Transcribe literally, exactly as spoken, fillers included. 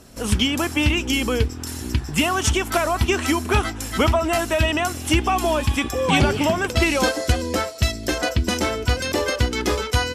Сгибы-перегибы. Девочки в коротких юбках выполняют элемент типа мостик и наклоны вперед.